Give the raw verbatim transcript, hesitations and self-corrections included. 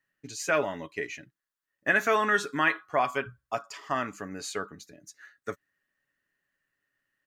to sell on location. N F L owners might profit a ton from this circumstance. The